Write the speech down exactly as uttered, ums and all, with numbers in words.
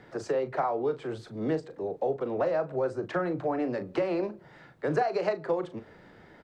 To say Kyle Witzer's missed open layup was the turning point in the game. Gonzaga head coach